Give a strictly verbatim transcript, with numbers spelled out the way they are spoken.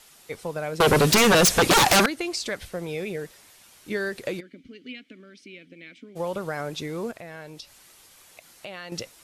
grateful that I was able to do this, but yeah, everything's stripped from you. You're you're you're completely at the mercy of the natural world around you, and and